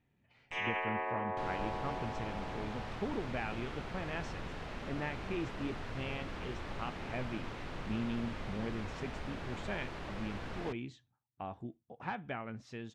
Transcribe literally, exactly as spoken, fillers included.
Different from highly compensated employees, the total value of the plan assets. In that case, the plan is top-heavy, meaning more than sixty percent of the employees uh, who have balances